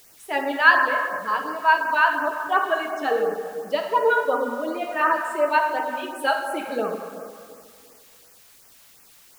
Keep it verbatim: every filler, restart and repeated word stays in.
Seminar में भाग लेबाक बाद हम प्रफुल्लित छलहुँ जखन हम बहुमूल्य ग्राहक सेवा तकनीक सब सिखलहुँ।